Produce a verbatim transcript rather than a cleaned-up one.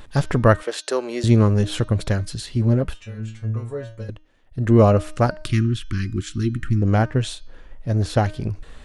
After breakfast, still musing on the circumstances, he went upstairs, turned over his bed, and drew out a flat canvas bag which lay between the mattress and the sacking.